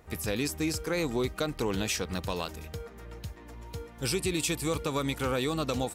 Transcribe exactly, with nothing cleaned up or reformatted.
специалисты из Краевой контрольно-счетной палаты. Жители четвёртого микрорайона домов